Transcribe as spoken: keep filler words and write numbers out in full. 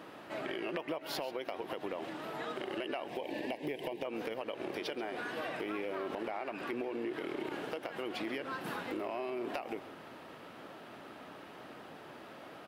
nó độc lập so với cả Hội Khỏe Phù Đồng. Lãnh đạo quận đặc biệt quan tâm tới hoạt động thể chất này, vì bóng đá là một cái môn như tất cả các đồng chí biết, nó tạo được